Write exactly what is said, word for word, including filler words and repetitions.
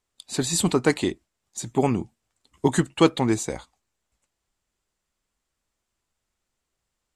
Celles-ci sont attaquées, c'est pour nous. Occupe-toi de ton dessert.